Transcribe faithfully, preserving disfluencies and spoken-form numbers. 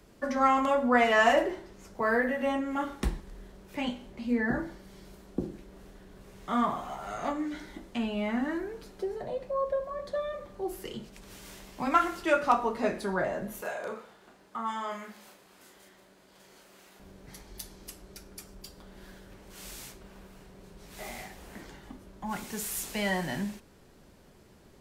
Drama red. Squared it in my paint here. Um, and does it need a little bit more time? We'll see. We might have to do a couple of coats of red, so, um, I like to spin and